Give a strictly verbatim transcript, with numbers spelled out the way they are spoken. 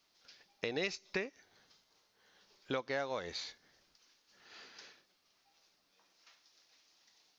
En este lo que hago es